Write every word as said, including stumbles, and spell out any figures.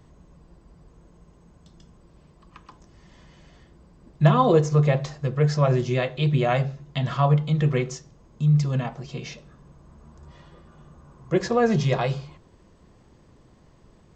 Now let's look at the Brixelizer G I A P I and how it integrates into an application. Brixelizer G I